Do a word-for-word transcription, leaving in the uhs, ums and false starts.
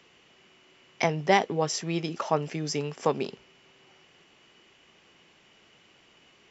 And that was really confusing for me.